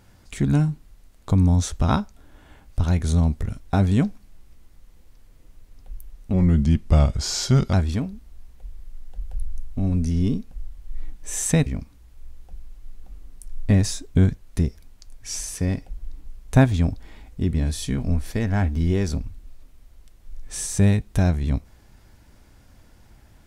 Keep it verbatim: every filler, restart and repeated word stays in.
commence par, par exemple, avion. On ne dit pas ce avion, on dit cet avion. S E T, cet avion. Et bien sûr, on fait la liaison. Cet avion.